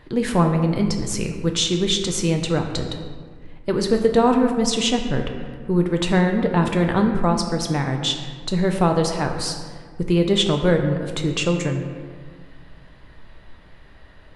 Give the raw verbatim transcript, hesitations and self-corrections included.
forming an intimacy which she wished to see interrupted. It was with the daughter of Mister Shepherd, who had returned after an unprosperous marriage to her father's house, with the additional burden of two children.